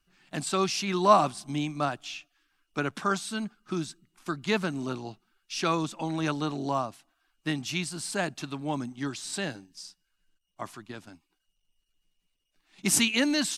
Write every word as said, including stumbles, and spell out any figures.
and so she loves me much. But a person who's forgiven little shows only a little love. Then Jesus said to the woman, your sins are forgiven. You see, in this